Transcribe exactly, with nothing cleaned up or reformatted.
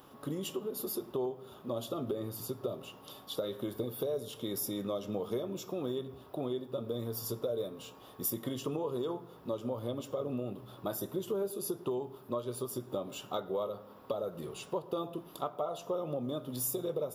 Cristo ressuscitou, nós também ressuscitamos. Está escrito em Efésios que se nós morremos com Ele, com Ele também ressuscitaremos. E se Cristo morreu, nós morremos para o mundo. Mas se Cristo ressuscitou, nós ressuscitamos agora para Deus. Portanto, a Páscoa é um momento de celebração